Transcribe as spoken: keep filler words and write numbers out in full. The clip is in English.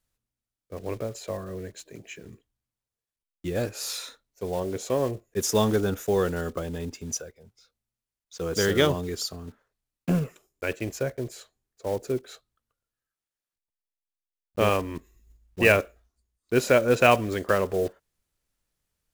But what about Sorrow and Extinction? Yes. It's the longest song. It's longer than Foreigner by nineteen seconds. So it's the longest song. nineteen seconds. That's all it took. Um, yeah. This this album's incredible.